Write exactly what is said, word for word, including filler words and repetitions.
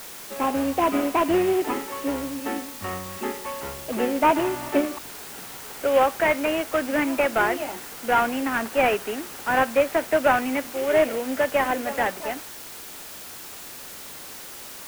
तो वॉक करने के कुछ घंटे बाद ब्राउनी नहा के आई थी और आप देख सकते हो ब्राउनी ने पूरे रूम का क्या हाल मचा दिया।